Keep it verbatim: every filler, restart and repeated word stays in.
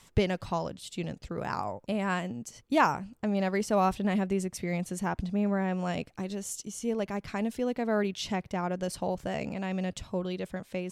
been a college student throughout. And yeah, I mean, every so often I have these experiences happen to me where I'm like, I just, you see, like, I kind of feel like I've already checked out of this whole thing and I'm in a totally different phase